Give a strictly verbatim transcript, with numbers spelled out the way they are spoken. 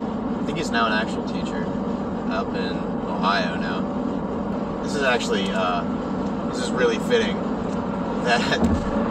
I think he's now an actual teacher up in Ohio now. This is actually, uh, this is really fitting that